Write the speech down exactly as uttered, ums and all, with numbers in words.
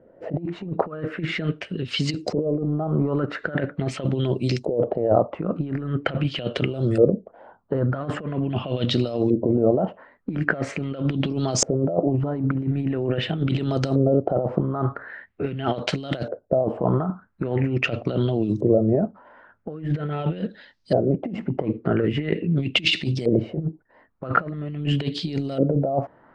Friction coefficient fizik kuralından yola çıkarak NASA bunu ilk ortaya atıyor. Yılını tabii ki hatırlamıyorum. Daha sonra bunu havacılığa uyguluyorlar. İlk aslında bu durum aslında uzay bilimiyle uğraşan bilim adamları tarafından öne atılarak daha sonra yolcu uçaklarına uygulanıyor. O yüzden abi ya müthiş bir teknoloji, müthiş bir gelişim. Bakalım önümüzdeki yıllarda daha